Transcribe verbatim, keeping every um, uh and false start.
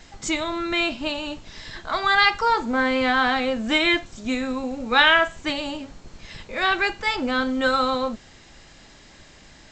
to me. When I close my eyes, it's you I see. You're everything I know.